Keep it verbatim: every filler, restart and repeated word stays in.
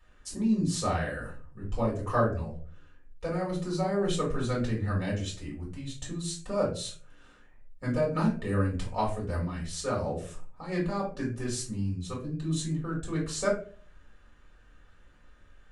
"Mean, sire," replied the cardinal, "that I was desirous of presenting her majesty with these two studs, and that not daring to offer them myself, I adopted this means of inducing her to accept